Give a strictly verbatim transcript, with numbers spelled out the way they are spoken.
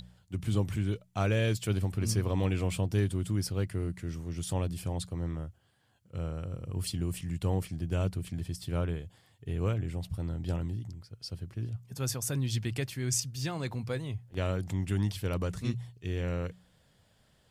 de plus en plus à l'aise. Tu vois, des fois, on peut laisser mmh. vraiment les gens chanter et tout et tout. Et c'est vrai que, que je, je sens la différence quand même euh, au, fil, au fil du temps, au fil des dates, au fil des festivals. Et, et ouais, les gens se prennent bien la musique, donc ça, ça fait plaisir. Et toi, sur scène du J P K, tu es aussi bien accompagné. Il y a donc Johnny qui fait la batterie. Mmh. Et, euh,